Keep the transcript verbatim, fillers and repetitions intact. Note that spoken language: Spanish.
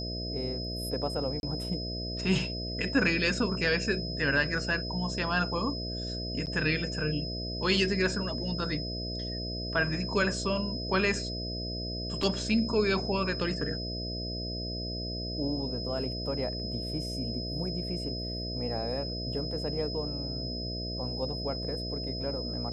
eh, te pasa lo mismo a ti. Sí, es terrible eso porque a veces de verdad quiero saber cómo se llama el juego y es terrible, es terrible. Oye, yo te quiero hacer una pregunta a ti. Para ti, ¿cuáles son, cuál es tu top cinco videojuegos de toda la historia? Uh, de toda la historia, difícil, di- muy difícil. Mira, a ver, yo empezaría con, con God of War tres porque, claro, me